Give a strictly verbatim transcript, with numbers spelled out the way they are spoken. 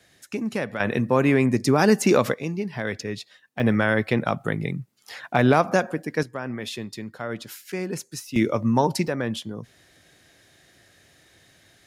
skincare brand embodying the duality of her Indian heritage and American upbringing. I love that Pritika's brand mission to encourage a fearless pursuit of multidimensional